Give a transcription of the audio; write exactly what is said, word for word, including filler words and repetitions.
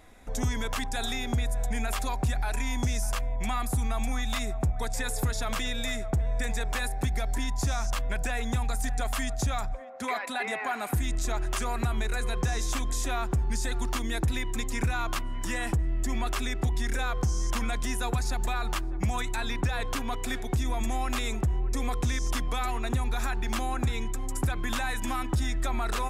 tu imepita limits, nina stock ya Arimis. Mams una mwili, kwa chest fresh mbili. Tenje best piga picha, na dai nyonga sita feature. Toa clad ya pana feature, Jona me rise na dai shuksha. Nishai kutumia clip nikirap, yeah, tuma clip ukirap. Kuna giza washa bulb, Moi alidai tuma clip ukiwa morning. Tuma clip kibao na nyonga hadi morning. Stabilize monkey kama ro